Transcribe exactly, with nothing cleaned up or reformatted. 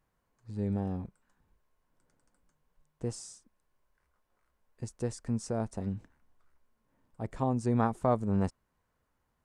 Zoom out. This is disconcerting. I can't zoom out further than this.